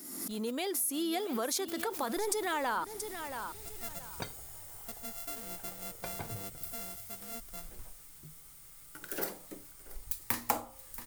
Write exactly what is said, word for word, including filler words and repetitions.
இனிமேல் சீயல் வருஷத்துக்கு பதினஞ்சு நாளா?